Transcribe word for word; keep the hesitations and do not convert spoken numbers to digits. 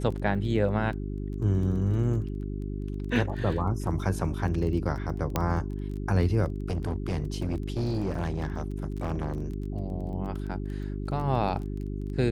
ประสบการณ์พี่เยอะมากอืมงั้นเอาแบบว่าสำคัญสำคัญเลยดีกว่าครับแบบว่าอะไรที่แบบเป็นตัวเปลี่ยนชีวิตพี่อะไรเงี้ยครับแบบตอนนั้นอ๋อครับก็คือ